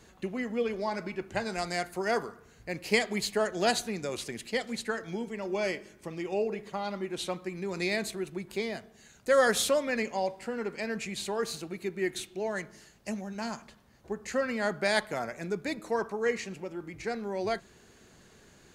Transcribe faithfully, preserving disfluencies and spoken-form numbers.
Do we really want to be dependent on that forever? And can't we start lessening those things? Can't we start moving away from the old economy to something new? And the answer is we can. There are so many alternative energy sources that we could be exploring, and we're not. We're turning our back on it. And the big corporations, whether it be General Electric,